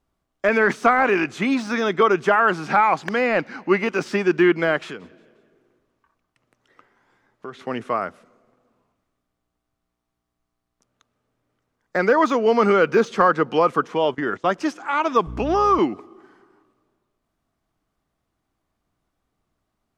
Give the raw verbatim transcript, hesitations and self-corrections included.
And they're excited that Jesus is going to go to Jairus' house. Man, we get to see the dude in action. Verse twenty-five. And there was a woman who had a discharge of blood for twelve years. Like just out of the blue.